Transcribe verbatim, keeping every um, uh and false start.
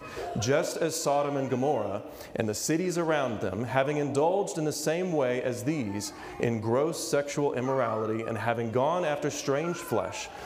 Just as Sodom and Gomorrah and the cities around them, having indulged in the same way as these in gross sexual immorality and having gone after strange flesh,